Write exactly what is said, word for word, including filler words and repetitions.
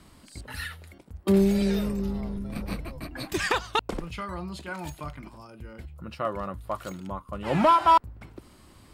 I'm gonna try run this game on fucking high, joke. I'm gonna try run a fucking muck on your mama!